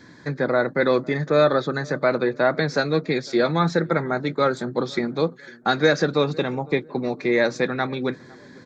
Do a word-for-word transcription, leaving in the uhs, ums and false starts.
enterrar, pero tienes toda la razón en esa parte. Yo estaba pensando que si vamos a ser pragmáticos al cien por ciento, antes de hacer todo eso tenemos que como que hacer una muy buena